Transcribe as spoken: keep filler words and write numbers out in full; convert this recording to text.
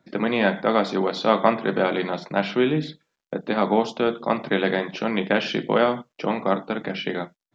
ta mõni aeg tagasi U S A kantripealinnas Nashville'is, et teha koostööd kantrilegend Johnny Cashi poja John Carter Cashiga.